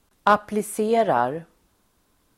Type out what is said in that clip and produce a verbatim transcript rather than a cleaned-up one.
applicerar